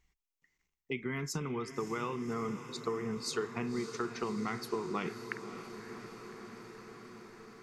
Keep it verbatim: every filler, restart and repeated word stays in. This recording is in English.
A grandson was the well-known historian Sir Henry Churchill Maxwell Lyte.